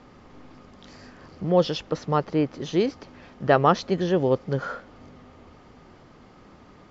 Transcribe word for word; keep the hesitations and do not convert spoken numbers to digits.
можешь посмотреть жизнь домашних животных